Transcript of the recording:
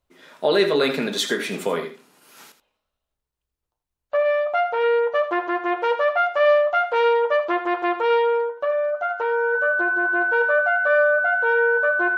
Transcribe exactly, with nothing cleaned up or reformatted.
I'll leave a link in the description for you.